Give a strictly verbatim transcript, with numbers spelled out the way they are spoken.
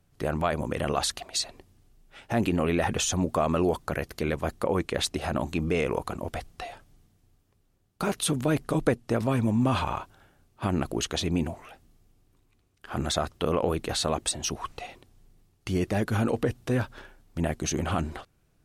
Tean vaimo meidän laskemisen. Hänkin oli lähdössä mukaamme luokkaretkelle, vaikka oikeasti hän onkin B-luokan opettaja. Katso vaikka opettajan vaimon mahaa, Hanna kuiskasi minulle. Hanna saattoi olla oikeassa lapsen suhteen. Tietääkö hän opettaja? Minä kysyin Hanna.